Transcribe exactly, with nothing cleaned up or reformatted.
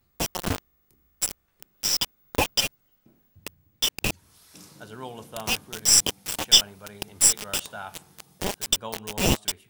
As a rule of thumb, if we were to show anybody, in particular our staff, the golden rule has to be if you